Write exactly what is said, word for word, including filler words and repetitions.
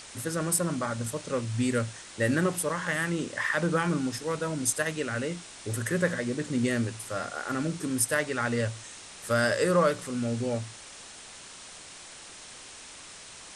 انفذها مثلا بعد فتره كبيره، لان انا بصراحه يعني حابب اعمل المشروع ده ومستعجل عليه، وفكرتك عجبتني جامد، فانا ممكن مستعجل عليها. فايه رايك في الموضوع؟